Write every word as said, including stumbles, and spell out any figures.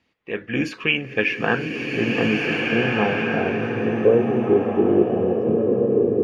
Der Bluescreen verschwand, um eine Systemneuauflage zu erfolgen, durfte jedoch